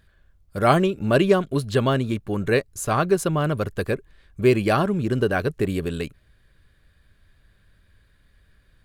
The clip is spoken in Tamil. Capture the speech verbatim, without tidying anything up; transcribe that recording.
ராணி மரியாம் உஸ் ஜமானியைப் போன்ற சாகசமான வர்த்தகர் வேறு யாரும் இருந்ததாகத் தெரியவில்லை.